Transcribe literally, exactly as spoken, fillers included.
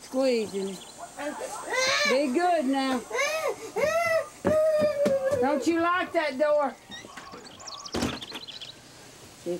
Squeezing. Be good now. Don't you lock that door. See,